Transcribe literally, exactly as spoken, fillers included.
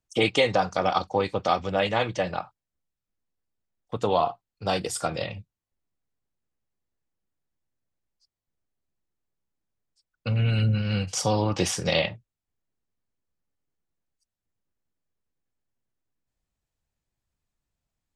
経験談から、あ、こういうこと危ないな、みたいなことはないですかね。うーん、そうですね。